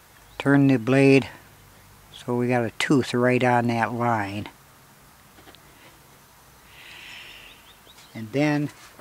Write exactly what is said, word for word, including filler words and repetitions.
turn the blade so we got a tooth right on that line. And then